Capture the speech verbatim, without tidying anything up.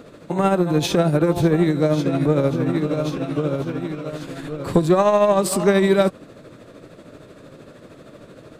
مرد شهر پیغمبر کجاست غیرت